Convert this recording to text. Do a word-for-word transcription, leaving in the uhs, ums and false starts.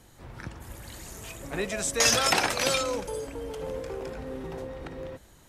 I need you to stand up. Go.